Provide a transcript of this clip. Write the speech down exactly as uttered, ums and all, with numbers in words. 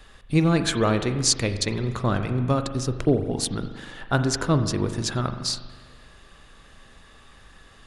He likes riding, skating and climbing, but is a poor horseman, and is clumsy with his hands.